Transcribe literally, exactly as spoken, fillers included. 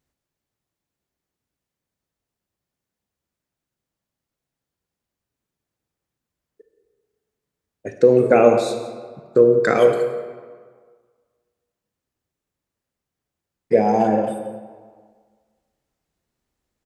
Es todo un caos, todo un caos. Claro.